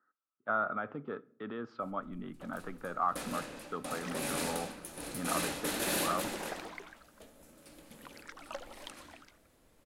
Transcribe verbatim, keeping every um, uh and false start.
Uh, and I think it, it is somewhat unique, and I think that Oxnard can still play a major role in other states as well.